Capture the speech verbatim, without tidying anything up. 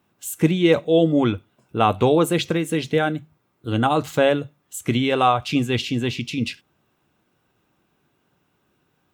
scrie omul la douăzeci treizeci de ani, în alt fel scrie la cincizeci cincizeci și cinci.